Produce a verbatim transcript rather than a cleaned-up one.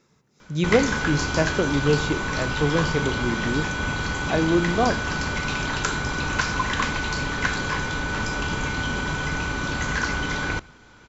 Given his tested leadership and proven capabilities, I would not